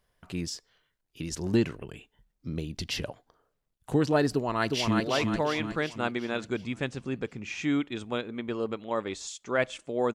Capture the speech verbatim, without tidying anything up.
It is literally made to chill. Coors Light is the one I the choose. One I like Taurean Prince, not maybe not as good defensively, but can shoot. Is one, maybe a little bit more of a stretch for